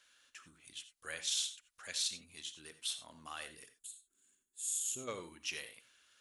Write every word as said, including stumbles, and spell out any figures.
to his breast, pressing his lips on my lips. "So, Jane,